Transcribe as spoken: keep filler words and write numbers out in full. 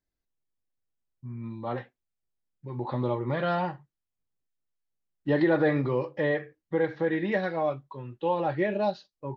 Mm, Vale, voy buscando la primera. Y aquí la tengo. Eh, ¿preferirías acabar con todas las guerras o